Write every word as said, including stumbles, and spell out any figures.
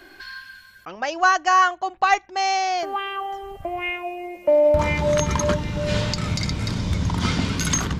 Ang maiwagang compartment!